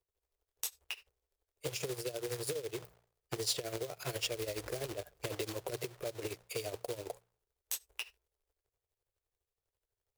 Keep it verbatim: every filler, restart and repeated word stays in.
Enshozi za Rwenzori nizishangwa aha nsharo ya Uganda ya Democratic Republic eya Congo.